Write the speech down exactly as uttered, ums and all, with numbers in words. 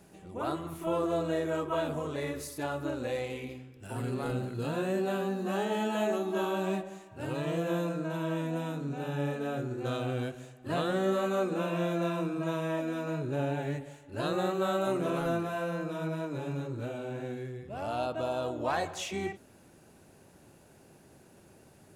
and one for the little boy who lives down the lane. La la la la la la la la la la la la la la la la la la la la la la. Baba White Sheep.